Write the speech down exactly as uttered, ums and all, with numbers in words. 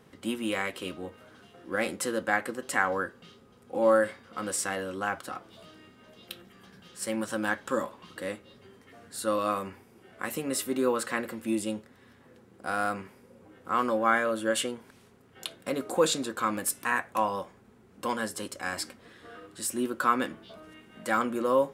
the D V I cable right into the back of the tower or on the side of the laptop. Same with a Mac Pro, okay? So um, I think this video was kind of confusing. Um, I don't know why I was rushing. Any questions or comments at all, don't hesitate to ask. Just leave a comment down below